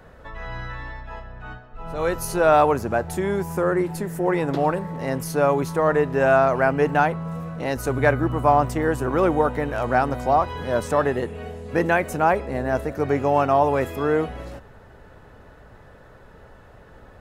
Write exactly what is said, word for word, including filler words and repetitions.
So it's, uh, what is it, about two thirty, two forty in the morning, and so we started uh, around midnight, and so we got a group of volunteers that are really working around the clock. Uh, started at midnight tonight, and I think they'll be going all the way through.